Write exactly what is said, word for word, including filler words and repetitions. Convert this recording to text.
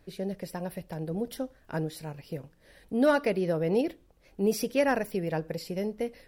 decisiones que están afectando mucho a nuestra región. No ha querido venir ni siquiera a recibir al presidente